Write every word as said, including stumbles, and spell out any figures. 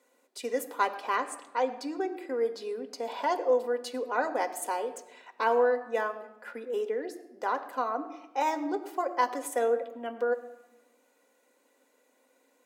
to this podcast, I do encourage you to head over to our website, our young creators dot com, and look for episode number